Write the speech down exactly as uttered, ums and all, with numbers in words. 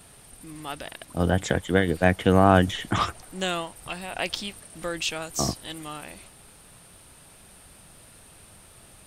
My bad. Oh, that sucks. You better get back to the lodge. No, I ha I keep bird shots oh. in my